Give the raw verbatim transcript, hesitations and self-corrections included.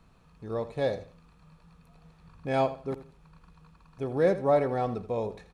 you're okay. Now, the, the red right around the boat